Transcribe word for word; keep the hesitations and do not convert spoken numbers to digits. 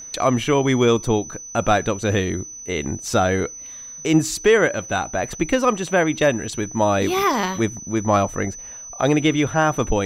I'm sure we will talk about Doctor Who in, so in spirit of that, Bex, because I'm just very generous with my yeah. with, with my offerings, I'm going to give you half a point